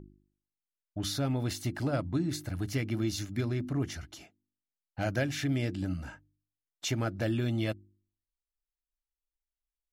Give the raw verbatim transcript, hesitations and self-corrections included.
У самого стекла быстро, вытягиваясь в белые прочерки, а дальше медленно. Чем отдаленнее